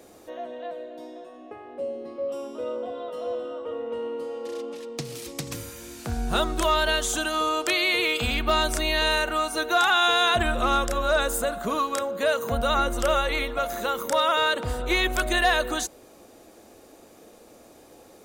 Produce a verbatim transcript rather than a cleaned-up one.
हम द्वारा शुरू भी बाजियां रोजगार आगवा सरखूबम के खुदा इज़राइल बख्वार ये फिक्र कुछ